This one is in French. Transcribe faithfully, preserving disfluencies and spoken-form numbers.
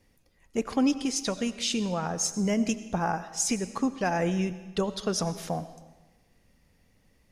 Les chroniques historiques chinoises n'indiquent pas si le couple a eu d'autres enfants.